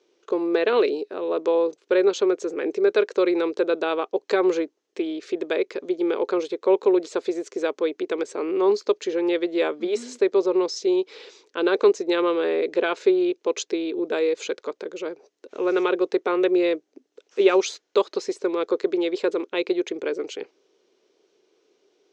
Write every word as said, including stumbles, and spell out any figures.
merali, lebo prenašame cez Mentimeter, ktorý nám teda dáva okamžitý feedback. Vidíme okamžite, koľko ľudí sa fyzicky zapojí. Pýtame sa non-stop, čiže nevedia výjsť z tej pozornosti. A na konci dňa máme grafy, počty, údaje, všetko. Takže len na margo tej pandémie ja už z tohto systému ako keby nevychádzam, aj keď učím prezenčne.